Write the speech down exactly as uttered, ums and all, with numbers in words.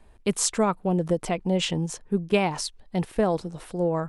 It struck one of the technicians, who gasped and fell to the floor.